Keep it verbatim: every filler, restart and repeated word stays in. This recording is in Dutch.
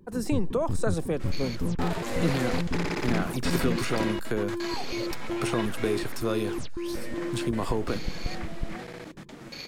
laten zien, toch? zesenveertig punten. Ja, ja, iets te veel persoonlijk, uh, persoonlijks bezig, terwijl je misschien mag hopen